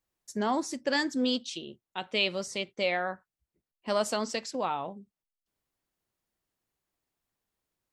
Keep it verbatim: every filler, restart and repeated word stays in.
não se transmite até você ter relação sexual.